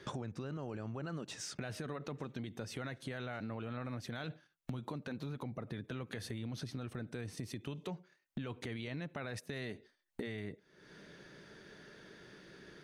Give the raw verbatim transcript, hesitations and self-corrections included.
Juventud de Nuevo León. Buenas noches. Gracias, Roberto, por tu invitación aquí a la Nuevo León Hora Nacional. Muy contentos de compartirte lo que seguimos haciendo al frente de este instituto, lo que viene para este... Eh,